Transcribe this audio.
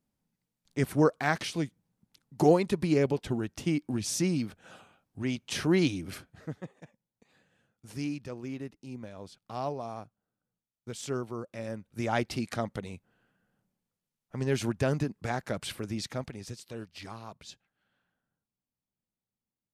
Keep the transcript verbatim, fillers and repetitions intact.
if we're actually going to be able to rete- receive, retrieve the deleted emails, a la the server and the I T company. I mean, there's redundant backups for these companies. It's their jobs.